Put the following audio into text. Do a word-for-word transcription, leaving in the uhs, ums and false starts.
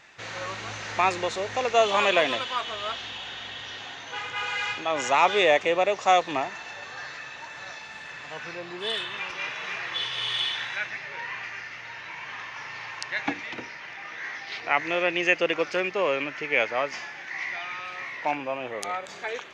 পাঁচ বছর, তাহলে তো ঝামেলাই নেই। না যাবে, একেবারেও খারাপ না। আপনারা নিজে তৈরি করছেন তো, ঠিক আছে, আজ কম দামে হবে।